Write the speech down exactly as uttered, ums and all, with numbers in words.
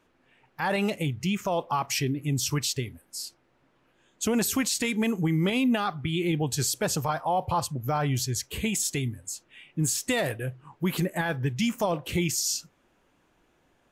adding a default option in switch statements. So in a switch statement, we may not be able to specify all possible values as case statements. Instead, we can add the default case